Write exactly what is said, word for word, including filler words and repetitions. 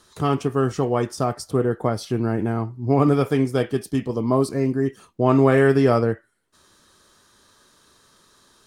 controversial White Sox Twitter question right now. One of the things that gets people the most angry, one way or the other.